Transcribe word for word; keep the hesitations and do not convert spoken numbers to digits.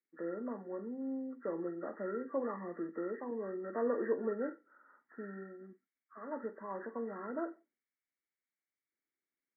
tế mà muốn, kiểu, mình đã thấy không đàng hoàng tử tế xong rồi người ta lợi dụng mình ấy, thì khá là thiệt thòi cho con gái đấy.